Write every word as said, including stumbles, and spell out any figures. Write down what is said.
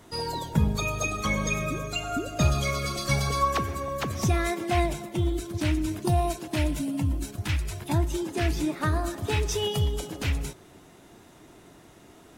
好天气。